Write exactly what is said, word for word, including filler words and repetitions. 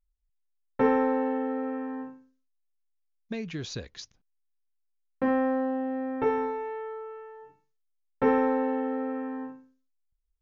Major sixth.